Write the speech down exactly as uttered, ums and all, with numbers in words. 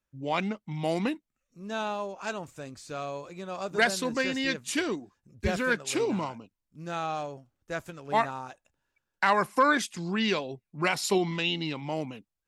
one moment? No, I don't think so. You know, other WrestleMania than two. Is there a two not. moment? No, definitely Our, not. Our first real WrestleMania moment